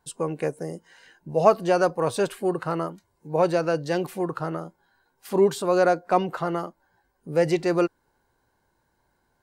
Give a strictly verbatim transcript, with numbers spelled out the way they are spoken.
इसको हम कहते हैं बहुत ज़्यादा प्रोसेस्ड फूड खाना, बहुत ज़्यादा जंक फूड खाना, फ्रूट्स वगैरह कम खाना, वेजिटेबल